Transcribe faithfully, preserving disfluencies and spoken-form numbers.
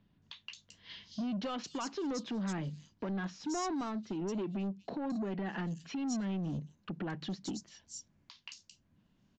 The Jos Plateau no too high, but na small mountain where they bring cold weather and tin mining to Plateau State.